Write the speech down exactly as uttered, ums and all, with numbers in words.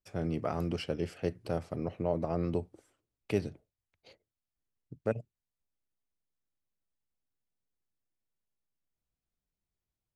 مثلا يبقى عنده شاليه في حتة فنروح نقعد عنده كده. بس